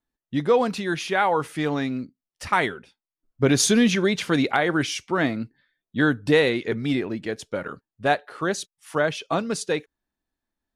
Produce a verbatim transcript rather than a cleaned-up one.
You go into your shower feeling tired, but as soon as you reach for the Irish Spring, your day immediately gets better. That crisp, fresh, unmistakable